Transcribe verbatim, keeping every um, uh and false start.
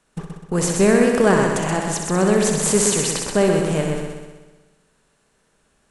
was very glad to have his brothers and sisters to play with him.